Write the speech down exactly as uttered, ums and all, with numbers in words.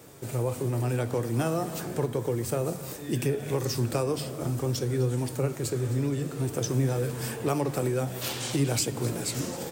Se trabaja de una manera coordinada, protocolizada y que los resultados han conseguido demostrar que se disminuye con estas unidades la mortalidad y las secuelas.